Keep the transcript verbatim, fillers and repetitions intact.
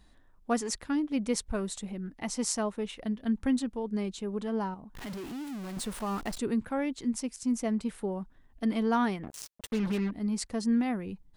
was as kindly disposed to him as his selfish and unprincipled nature would allow, and he even went so far as to encourage in sixteen seventy-four an alliance between him and his cousin Mary,